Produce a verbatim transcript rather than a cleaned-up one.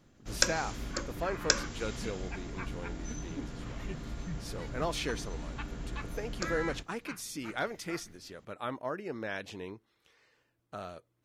the staff, the fine folks at Judd's Hill will be enjoying these beans as well. So, and I'll share some of mine with them too. But thank you very much. I could see, I haven't tasted this yet, but I'm already imagining uh,